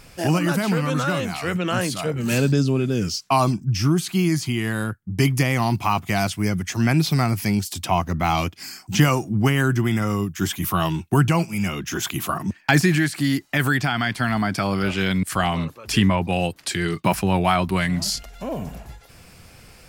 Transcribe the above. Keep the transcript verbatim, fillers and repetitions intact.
We'll let your family members go now. I ain't tripping. I ain't tripping, man. It is what it is. Um, Drewski is here. Big day on Popcast. We have a tremendous amount of things to talk about. Joe, where do we know Drewski from? Where don't we know Drewski from? I see Drewski every time I turn on my television, from T-Mobile to Buffalo Wild Wings. Oh.